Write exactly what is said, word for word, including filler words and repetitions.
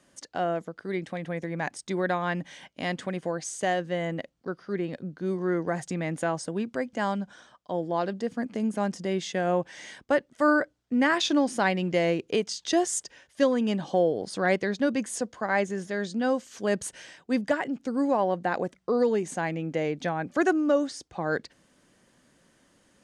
of Recruiting twenty twenty-three, Matt Stewart on, and twenty-four seven recruiting guru Rusty Mansell. So we break down a lot of different things on today's show. But for National Signing Day, it's just filling in holes, right? There's no big surprises. There's no flips. We've gotten through all of that with early signing day, John, for the most part.